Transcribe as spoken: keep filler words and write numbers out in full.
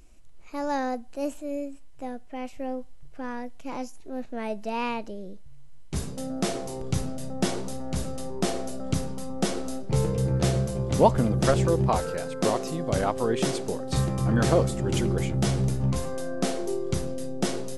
Hello, this is the Press Row Podcast with my daddy. Welcome to the Press Row Podcast, brought to you by Operation Sports. I'm your host, Richard Grisham.